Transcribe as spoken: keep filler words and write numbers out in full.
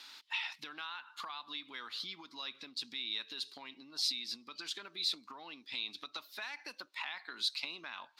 they're not probably where he would like them to be at this point in the season, but there's going to be some growing pains. But the fact that the Packers came out